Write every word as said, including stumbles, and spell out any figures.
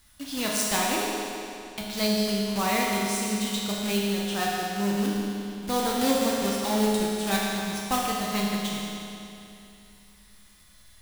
Speaking of starting, at length he inquired with the symmetry of making a trifling movement, though the movement was only to extract from his pocket a handkerchief.